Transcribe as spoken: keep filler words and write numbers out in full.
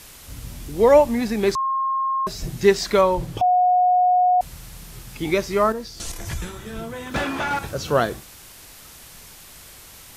World music makes disco. Can you guess the artist? That's right.